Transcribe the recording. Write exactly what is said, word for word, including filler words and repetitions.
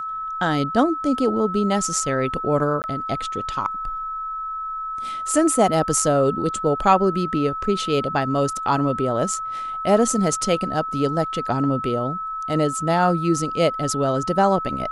I don't think it will be necessary to order an extra top. Since that episode, which will probably be appreciated by most automobilists, Edison has taken up the electric automobile and is now using it as well as developing it.